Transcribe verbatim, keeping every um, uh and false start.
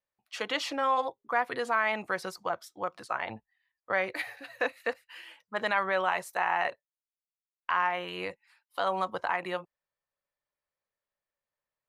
traditional graphic design versus web web design, right? But then I realized that I fell in love with the idea of